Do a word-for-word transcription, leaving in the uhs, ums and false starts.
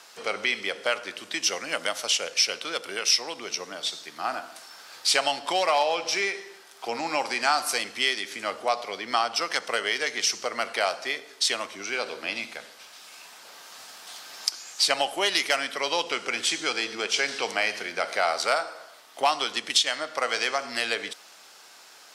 Per bimbi aperti tutti i giorni noi abbiamo scelto di aprire solo due giorni alla settimana. Siamo ancora oggi con un'ordinanza in piedi fino al quattro di maggio che prevede che i supermercati siano chiusi la domenica. Siamo quelli che hanno introdotto il principio dei duecento metri da casa quando il D P C M prevedeva nelle vicine.